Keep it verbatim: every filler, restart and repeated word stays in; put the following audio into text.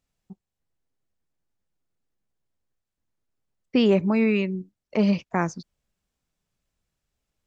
Sí, es muy es escaso.